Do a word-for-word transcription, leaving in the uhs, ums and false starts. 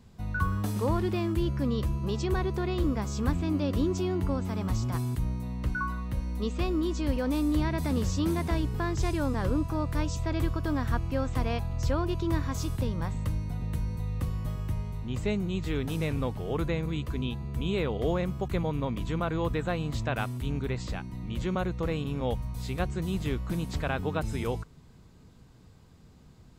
ゴールデンウィークにミジュマルトレインが志摩線で臨時運行されました。にせんにじゅうよねんに新たに新型一般車両が運行開始されることが発表され、衝撃が走っています。にせんにじゅうにねんのゴールデンウィークに三重を応援ポケモンのミジュマルをデザインしたラッピング列車ミジュマルトレインをしがつにじゅうくにちからごがつようか